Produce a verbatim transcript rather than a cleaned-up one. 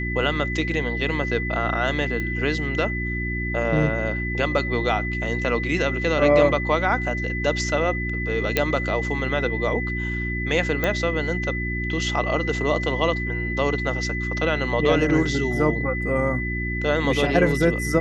ولما بتجري من غير ما تبقى عامل الريزم ده آه جنبك بيوجعك. يعني انت لو جريت قبل كده ولقيت آه. جنبك وجعك هتلاقي ده بسبب بيبقى جنبك او فم المعده بيوجعوك مية في المية بسبب ان انت بتدوس على الارض في الوقت الغلط من دورة نفسك. فطلع ان الموضوع يعني ليه مش رولز و بتظبط اه طلع مش الموضوع ليه عارف رولز ازاي بقى. تظبط